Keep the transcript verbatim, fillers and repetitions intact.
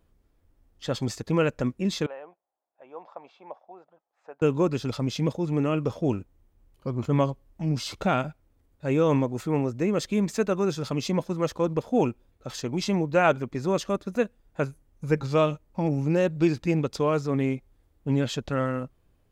כשאנחנו מסתכלים על התמעיל שלהם, היום חמישים אחוז, סדר גודל של חמישים אחוז מנוהל בחול. כלומר, מושקע, היום הגופים המוסדיים משקיעים סדר גודל של חמישים אחוז מהשקעות בחול, כך שמי שמודאג ופיזור השקעות וזה, אז זה כבר מובנה בלתי בצורה הזו, אני מניח שאתה